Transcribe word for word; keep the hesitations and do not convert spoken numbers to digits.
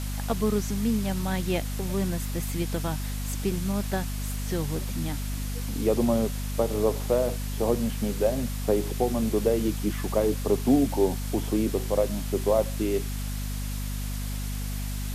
або розуміння має винести світова спільнота з цього дня? Я думаю, перш за все, сьогоднішній день – це і спомин людей, які шукають притулку у своїй безпорадній ситуації.